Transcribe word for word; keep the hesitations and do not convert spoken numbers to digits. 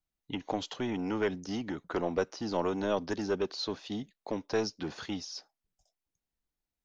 Il construit une nouvelle digue que l'on baptise en l'honneur d'Élisabeth-Sophie, comtesse de Friis.